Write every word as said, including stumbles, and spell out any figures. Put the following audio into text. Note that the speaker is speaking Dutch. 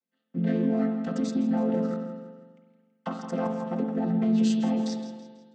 Nee hoor, dat is niet nodig. Achteraf heb ik wel een beetje spijt.